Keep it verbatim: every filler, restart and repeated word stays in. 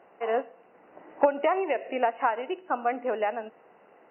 कोणत्याही व्यक्तीला शारीरिक संबंध ठेवल्यानंतर